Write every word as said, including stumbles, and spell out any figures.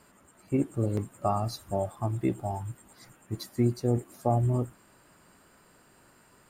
He played bass for Humpy Bong, which featured former